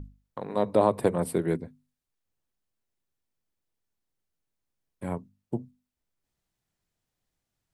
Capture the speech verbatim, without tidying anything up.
Onlar daha temel seviyede. Ya bu